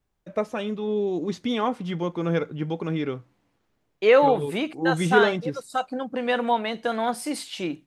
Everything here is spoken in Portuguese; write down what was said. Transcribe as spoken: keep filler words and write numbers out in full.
tá saindo o spin-off de Boku no Hero, de Boku no Hero, que é Eu o, vi que o tá saindo, Vigilantes. só que num primeiro momento eu não assisti.